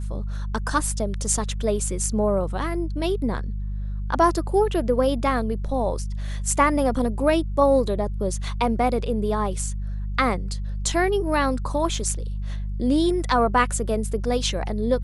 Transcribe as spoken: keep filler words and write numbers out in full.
doubtful, accustomed to such places, moreover, and made none. About a quarter of the way down we paused, standing upon a great boulder that was embedded in the ice, and, turning round cautiously, leaned our backs against the glacier and looked